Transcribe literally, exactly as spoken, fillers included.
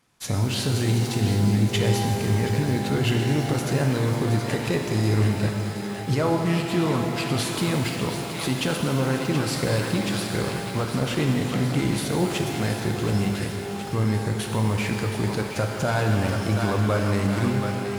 Соужсозрители или участники одной и той же игры постоянно выходит какая-то ерунда. Я убежден, что с тем, что сейчас наворотилось хаотического в отношениях людей и сообществ на этой планете, кроме как с помощью какой-то тотальной и глобальной игры,